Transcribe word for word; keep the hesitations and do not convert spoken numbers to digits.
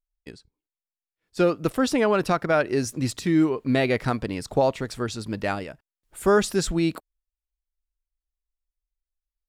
is. So the first thing I want to talk about is these two mega companies, Qualtrics versus Medallia. First this week,